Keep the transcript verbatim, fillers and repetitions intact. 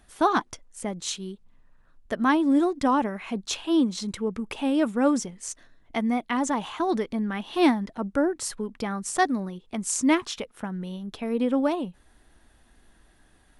thought, said she, that my little daughter had changed into a bouquet of roses, and that as I held it in my hand, a bird swooped down suddenly and snatched it from me and carried it away.